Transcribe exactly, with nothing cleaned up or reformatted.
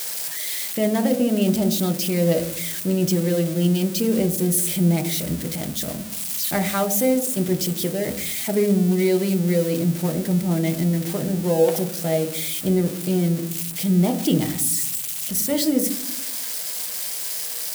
Another thing in the intentional tier that we need to really lean into is this connection potential. Our houses, in particular, have a really, really important component and an important role to play in the, in connecting us, especially as